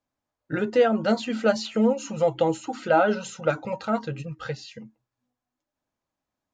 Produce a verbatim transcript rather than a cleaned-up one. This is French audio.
Le terme d'insufflation sous-entend soufflage sous la contrainte d'une pression.